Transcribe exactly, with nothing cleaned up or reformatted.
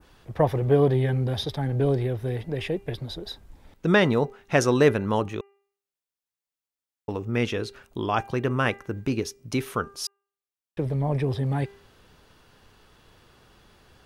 the profitability and the sustainability of their, their sheep businesses. The manual has eleven modules of measures likely to make the biggest difference. Of the modules we make